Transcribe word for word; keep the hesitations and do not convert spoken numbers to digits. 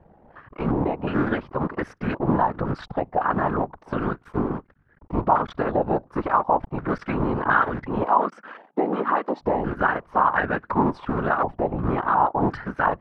In der Gegenrichtung ist die Umleitungsstrecke analog zu nutzen. Die Baustelle wirkt sich auch auf die Buslinien A und E aus, denn die Haltestellen Salza Albert-Kunz-Schule auf der Linie A und Salza